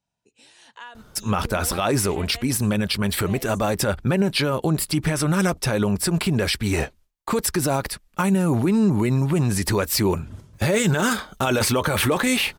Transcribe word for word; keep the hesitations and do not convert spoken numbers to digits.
Macht das Reise- und Spesenmanagement für Mitarbeiter, Manager und die Personalabteilung zum Kinderspiel. Kurz gesagt, eine Win-Win-Win-Situation. Hey, na? Alles locker flockig?